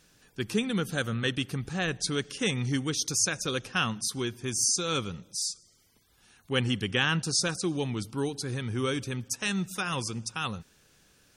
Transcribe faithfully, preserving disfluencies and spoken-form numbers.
The kingdom of heaven may be compared to a king who wished to settle accounts with his servants. When he began to settle, one was brought to him who owed him ten thousand talents.